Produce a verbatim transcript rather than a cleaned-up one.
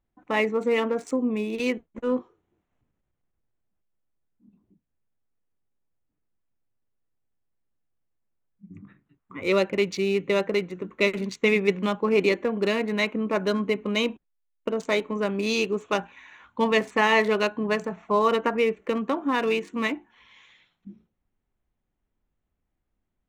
Mas você anda sumido. Eu acredito, eu acredito, porque a gente tem vivido numa correria tão grande, né, que não tá dando tempo nem para sair com os amigos, para conversar, jogar a conversa fora, tá vi ficando tão raro isso, né.